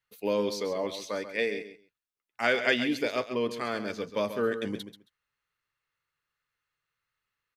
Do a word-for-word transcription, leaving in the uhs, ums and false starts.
flow. So I was just like, hey, I, I use the upload time as a buffer in between